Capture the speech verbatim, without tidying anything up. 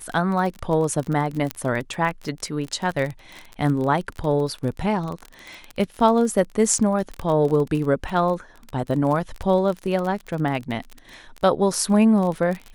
unlike poles of magnets are attracted to each other and like poles repelled, it follows that this north pole will be repelled by the north pole of the electromagnet, but will swing over